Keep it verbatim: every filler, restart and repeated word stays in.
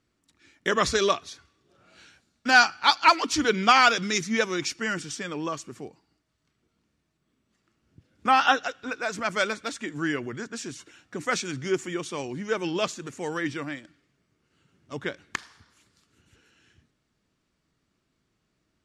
Everybody say lust. Now, I, I want you to nod at me if you ever experienced the sin of lust before. Now, I, I, as a matter of fact, let's, let's get real with it. This, this is, confession is good for your soul. If you've ever lusted before, raise your hand. Okay.